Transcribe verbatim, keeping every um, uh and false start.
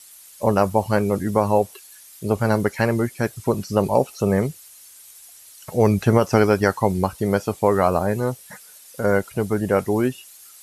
und am Wochenende und überhaupt. Insofern haben wir keine Möglichkeit gefunden, zusammen aufzunehmen. Und Tim hat zwar gesagt, ja komm, mach die Messefolge alleine, äh, knüppel die da durch.